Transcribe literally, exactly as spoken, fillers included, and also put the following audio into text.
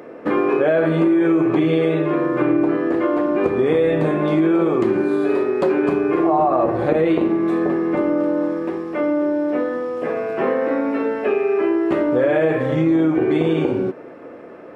Have you been in the news of hate? Have you been